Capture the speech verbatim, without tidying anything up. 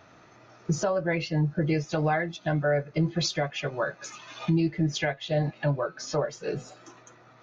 The celebration produced a large number of infrastructure works, new construction and work sources.